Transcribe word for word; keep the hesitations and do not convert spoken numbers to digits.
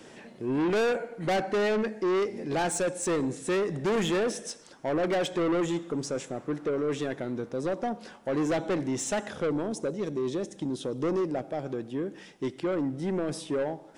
Le baptême et la Sainte Seine, c'est deux gestes. En langage théologique, comme ça je fais un peu le théologien quand même de temps en temps, on les appelle des sacrements, c'est-à-dire des gestes qui nous sont donnés de la part de Dieu et qui ont une dimension